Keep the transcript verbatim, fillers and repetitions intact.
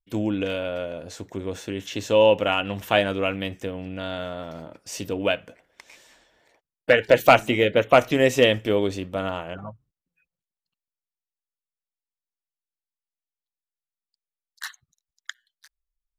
tool su cui costruirci sopra, non fai naturalmente un uh, sito web. Per, per farti, che- per farti un esempio così banale, no?